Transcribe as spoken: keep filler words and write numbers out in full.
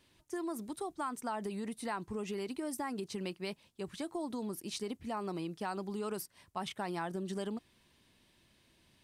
Yaptığımız bu toplantılarda yürütülen projeleri gözden geçirmek ve yapacak olduğumuz işleri planlama imkanı buluyoruz. Başkan yardımcılarımız